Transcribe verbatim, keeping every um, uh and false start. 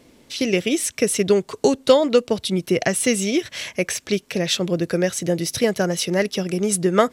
Les risques, c'est donc autant d'opportunités à saisir, explique la Chambre de commerce et d'industrie internationale qui organise demain